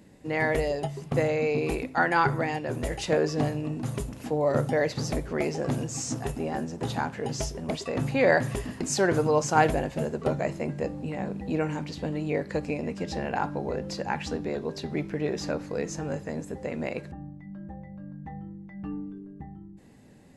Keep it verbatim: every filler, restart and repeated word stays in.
Narrative, they are not random. They're chosen for very specific reasons at the ends of the chapters in which they appear. It's sort of a little side benefit of the book, I think, that, you know, you don't have to spend a year cooking in the kitchen at Applewood to actually be able to reproduce, hopefully, some of the things that they make.